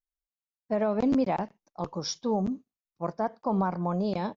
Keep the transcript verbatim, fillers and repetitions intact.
Però ben mirat, el costum, portat com a harmonia